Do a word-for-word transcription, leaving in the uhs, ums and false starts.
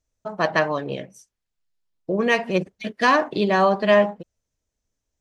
Patagonias. Una que es seca y la otra que